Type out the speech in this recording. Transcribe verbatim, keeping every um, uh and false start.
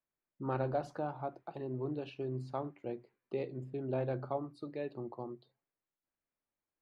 Madagaskar hat einen wunderschönen Soundtrack, der im Film leider kaum zur Geltung kommt.